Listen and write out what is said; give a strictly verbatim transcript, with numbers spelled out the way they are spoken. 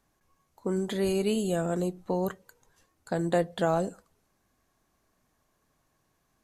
குன்றேறி யானைபோர்க் கண்டற்றால்